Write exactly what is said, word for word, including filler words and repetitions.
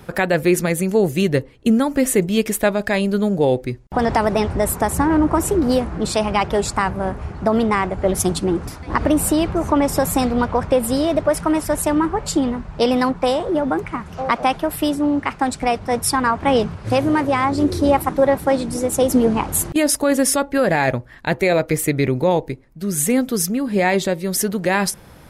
cada vez mais envolvida e não percebia que estava caindo num golpe. Quando eu estava dentro da situação, eu não conseguia enxergar que eu estava dominada pelo sentimento. A princípio, começou sendo uma cortesia e depois começou a ser uma rotina. Ele não ter e eu bancar. Até que eu fiz um cartão de crédito adicional para ele. Teve uma viagem que a fatura foi de dezesseis mil reais. E as coisas só pioraram. Até ela perceber o golpe, duzentos mil reais já haviam sido gastos.